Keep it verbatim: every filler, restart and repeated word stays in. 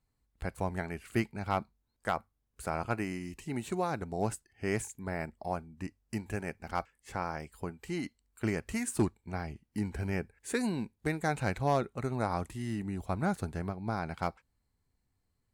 แพลตฟอร์มอย่าง Netflix นะครับกับสารคดีที่มีชื่อว่า The Most Hated Man on the Internet นะครับชายคนที่เกลียดที่สุดในอินเทอร์เน็ตซึ่งเป็นการถ่ายทอดเรื่องราวที่มีความน่าสนใจมากๆนะครับ